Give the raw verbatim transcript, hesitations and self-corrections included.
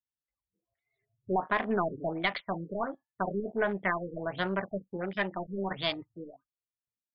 La part nord del llac central permet l'entrada de les embarcacions en cas d'emergència.